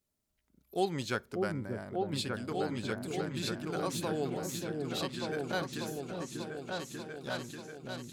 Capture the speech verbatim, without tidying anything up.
olmayacaktı olmayacak, bende yani. Olmayacak, bir şekilde olmayacaktı. Yani. Çünkü bir şekilde asla olmaz. Bir şekilde herkes yani